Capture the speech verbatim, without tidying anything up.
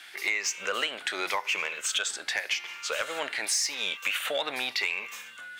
is the link to the document. It's just attached. So everyone can see before the meeting